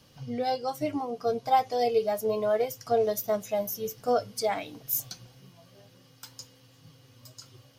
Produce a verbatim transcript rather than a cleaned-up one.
Luego firmó un contrato de ligas menores con los San Francisco Giants.